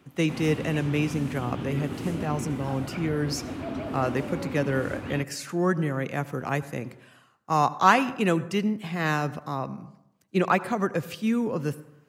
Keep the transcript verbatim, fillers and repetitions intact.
They did an amazing job. They had ten thousand volunteers. Uh, they put together an extraordinary effort, I think. Uh, I, you know, didn't have, um, you know, I covered a few of the